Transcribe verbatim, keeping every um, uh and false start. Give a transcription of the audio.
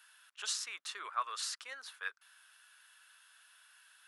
Just see, too, how those skins fit.